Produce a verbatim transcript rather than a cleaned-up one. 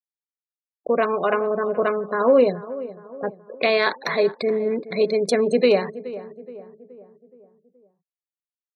kurang orang-orang kurang tahu ya, kayak hidden hidden gem gitu ya.